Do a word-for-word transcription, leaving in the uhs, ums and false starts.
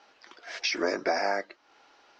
She ran back